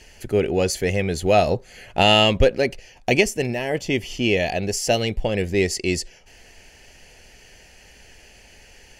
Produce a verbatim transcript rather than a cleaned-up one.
difficult it was for him as well. Um, but like, I guess the narrative here and the selling point of this is